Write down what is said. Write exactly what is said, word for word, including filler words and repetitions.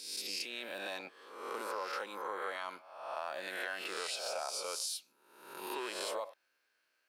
team, and then put them through our training program, uh, and then guarantee their success. So it's really disruptive.